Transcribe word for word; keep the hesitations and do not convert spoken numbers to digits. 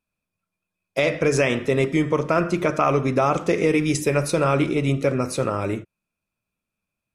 È presente nei più importanti cataloghi d'arte e riviste nazionali ed internazionali.